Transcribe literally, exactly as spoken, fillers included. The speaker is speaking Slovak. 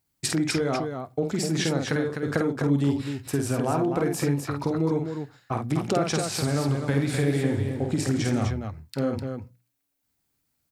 kysličuje a okysličená krv, krv prúdi cez ľavú predsieň a komoru a vytlača sa smerom do periférie okysličená.